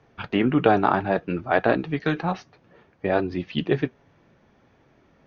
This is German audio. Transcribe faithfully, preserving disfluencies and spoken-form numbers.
Nachdem du deine Einheiten weiterentwickelt hast, werden sie viel effizienter